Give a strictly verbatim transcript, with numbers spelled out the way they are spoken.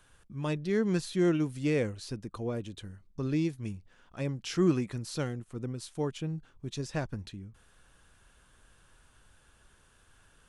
My dear Monsieur Louvière, said the coadjutor, believe me, I am truly concerned for the misfortune which has happened to you.